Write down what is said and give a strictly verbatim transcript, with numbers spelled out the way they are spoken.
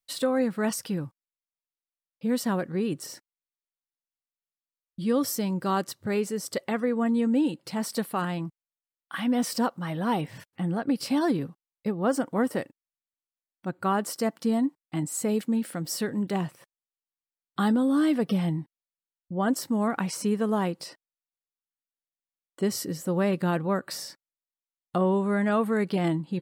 Story of Rescue. Here's how it reads. You'll sing God's praises to everyone you meet, testifying, I messed up my life, and let me tell you, it wasn't worth it. But God stepped in and saved me from certain death. I'm alive again. Once more I see the light. This is the way God works. Over and over again, He